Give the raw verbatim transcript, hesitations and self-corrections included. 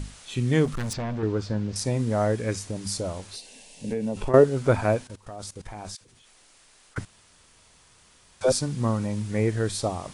She knew Prince Andrew was in the same yard as themselves, and in a part of the hut across the passage. Incessant moaning made her sob.